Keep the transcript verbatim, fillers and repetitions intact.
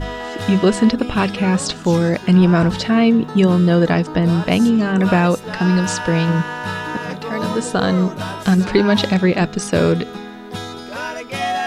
If you've listened to the podcast for any amount of time, you'll know that I've been banging on about coming of spring, the return of the sun on pretty much every episode.